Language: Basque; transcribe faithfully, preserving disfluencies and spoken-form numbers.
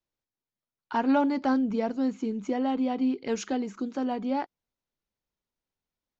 Arlo honetan diharduen zientzialariari euskal hizkuntzalaria esaten zaio.